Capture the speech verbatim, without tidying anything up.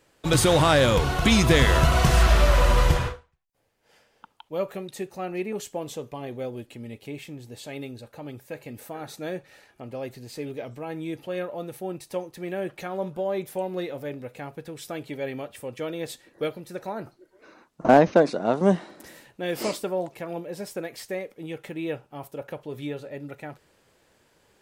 Columbus, Ohio. Be there. Welcome to Clan Radio, sponsored by Wellwood Communications. The signings are coming thick and fast now. I'm delighted to say we've got a brand new player on the phone to talk to me now. Callum Boyd, formerly of Edinburgh Capitals. Thank you very much for joining us. Welcome to the Clan. Aye, thanks for having me. Now, first of all, Callum, is this the next step in your career after a couple of years at Edinburgh Capitals?